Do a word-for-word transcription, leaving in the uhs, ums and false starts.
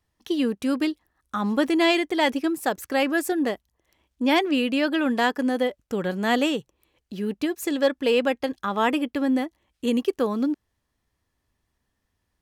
ക്ക് യൂട്യൂബിൽ അമ്പതിനായിരത്തിലധികം സബ്സ്ക്രൈബേഴ്സ് ഉണ്ട്. ഞാൻ വീഡിയോകൾ ഉണ്ടാക്കുന്നത് തുടർന്നാലേ "YouTube silver play button" award കിട്ടുമെന്ന് എനിക്ക് തോന്നുന്നു.